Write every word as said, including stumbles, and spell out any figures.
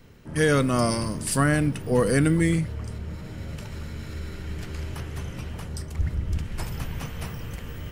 Hell no, friend or enemy.